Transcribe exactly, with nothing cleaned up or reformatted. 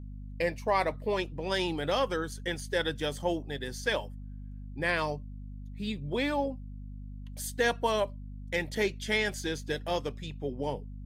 and try to point blame at others instead of just holding it himself. Now, he will step up and take chances that other people won't.